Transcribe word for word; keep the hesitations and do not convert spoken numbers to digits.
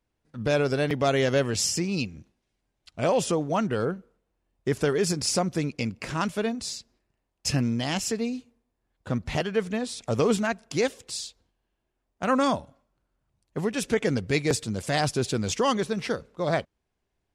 better than anybody I've ever seen. I also wonder if there isn't something in confidence, tenacity, competitiveness. Are those not gifts? I don't know. If we're just picking the biggest and the fastest and the strongest, then sure, go ahead.